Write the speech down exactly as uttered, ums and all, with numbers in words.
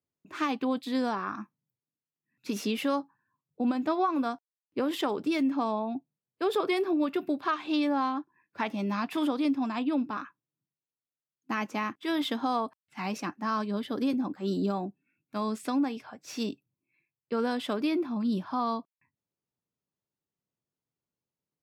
太多只了啊。琪琪说，我们都忘了有手电筒，有手电筒我就不怕黑了啊，快点拿出手电筒来用吧。大家这个时候才想到有手电筒可以用，都松了一口气。有了手电筒以后，